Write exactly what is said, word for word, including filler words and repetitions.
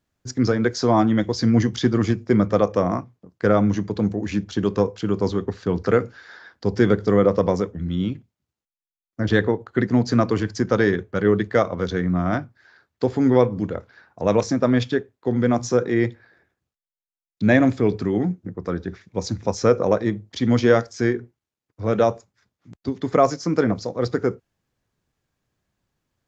zaindexováním jako si můžu přidružit ty metadata, která můžu potom použít při, dota- při dotazu jako filtr. To ty vektorové databáze umí. Takže jako kliknout si na to, že chci tady periodika a veřejné, to fungovat bude. Ale vlastně tam ještě kombinace i nejenom filtrů, jako tady těch vlastně facet, ale i přímo, že já chci hledat, tu, tu frázi jsem tady napsal, respektive